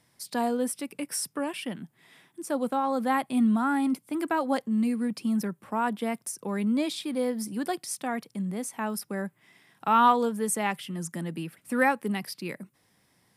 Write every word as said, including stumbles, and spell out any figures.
stylistic expression. And so with all of that in mind, think about what new routines or projects or initiatives you would like to start in this house where all of this action is going to be throughout the next year.